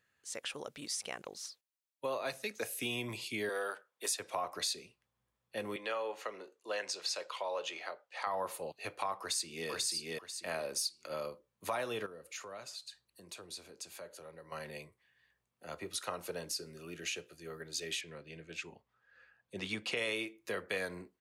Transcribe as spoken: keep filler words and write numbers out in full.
sexual abuse scandals? Well, I think the theme here is hypocrisy. And we know from the lens of psychology how powerful hypocrisy is as a violator of trust in terms of its effect on undermining uh, people's confidence in the leadership of the organization or the individual. In the U K, there have been